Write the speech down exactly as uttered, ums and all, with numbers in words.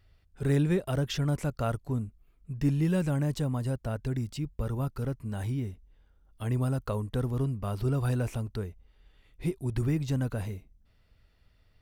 Railway आरक्षणाचा कारकून दिल्लीला जाण्याच्या माझ्या तातडीची पर्वा करत नाहीये आणि मला काउंटरवरून बाजूला व्हायला सांगतोय हे उद्वेगजनक आहे.